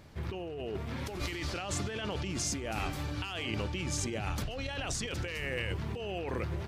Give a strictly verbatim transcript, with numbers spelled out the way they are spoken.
Porque detrás de la noticia hay noticia. Hoy a las siete por